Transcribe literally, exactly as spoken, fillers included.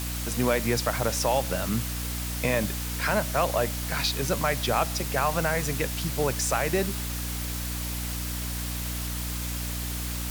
with new ideas for how to solve them, and kind of felt like, gosh, isn't my job to galvanize and get people excited?